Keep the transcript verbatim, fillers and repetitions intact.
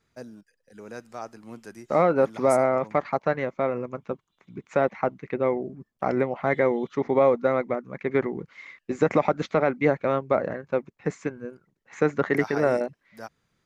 ال- الولاد بعد المدة دي اه، ده ايه اللي حصل بتبقى لهم؟ فرحة تانية فعلا لما انت بت- بتساعد حد كده وتعلمه حاجة وتشوفه بقى قدامك بعد ما كبر، وبالذات لو حد اشتغل بيها كمان بقى، يعني انت بتحس ان احساس داخلي ده كده. حقيقي، ده